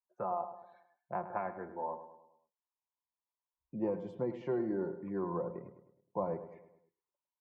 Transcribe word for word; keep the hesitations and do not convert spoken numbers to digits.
uh, that Packers loss. Yeah, just make sure you're you're ready. Like,